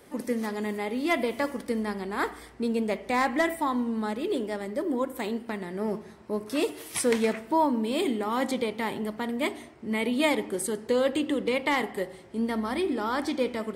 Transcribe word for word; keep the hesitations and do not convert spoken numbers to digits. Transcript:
கொடுத்திருந்தாங்கன்னா நிறைய டேட்டா கொடுத்திருந்தாங்கன்னா நீங்க இந்த டேபுலர் ஃபார்ம் மாதிரி நீங்க வந்து மோட் ஃபைண்ட் பண்ணணும். ஓகே, ஸோ எப்பவுமே லார்ஜ் டேட்டா இங்க பாருங்க நிறைய இருக்கு. ஸோ தேர்ட்டி டூ டேட்டா இருக்கு. இந்த மாதிரி லார்ஜ் டேட்டா